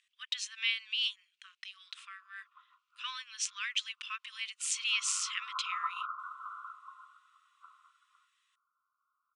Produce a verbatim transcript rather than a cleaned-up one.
What does the man mean, thought the old farmer, calling this largely populated city a cemetery?